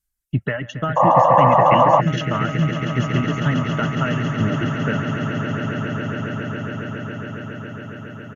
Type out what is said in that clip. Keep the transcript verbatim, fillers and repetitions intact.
Die Bergstraße ist eine der ältesten Straßen des Hildesheimer Stadtteiles Nobelsberg.